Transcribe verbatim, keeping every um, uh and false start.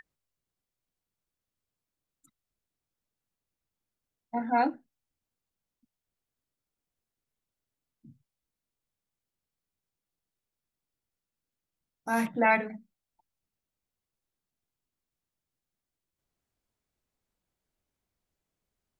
Ajá. Ah, claro.